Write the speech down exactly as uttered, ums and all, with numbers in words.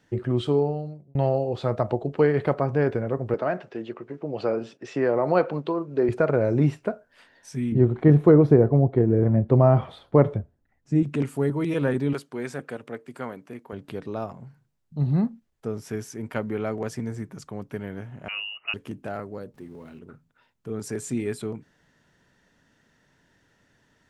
Incluso no, o sea, tampoco puede, es capaz de detenerlo completamente. Entonces, yo creo que como, o sea, si si hablamos de punto de vista realista, yo Sí, creo que el fuego sería como que el elemento más fuerte. sí, que el fuego y el aire los puede sacar prácticamente de cualquier lado. Ujú. Entonces, en cambio, el agua sí necesitas como tener a- cerquita agua de ti o algo. Entonces, sí, eso